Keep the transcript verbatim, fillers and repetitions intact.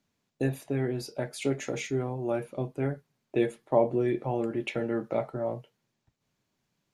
If there is extraterrestrial life out there, they've probably already turned back around.